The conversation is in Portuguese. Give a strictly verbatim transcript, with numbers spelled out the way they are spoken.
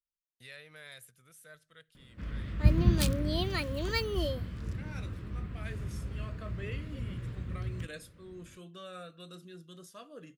E aí, mestre, tudo certo por aqui, por aí? Mani, mani, mani, mani. Cara, tudo na paz, assim, eu acabei de comprar o ingresso pro show da, de uma das minhas bandas favoritas.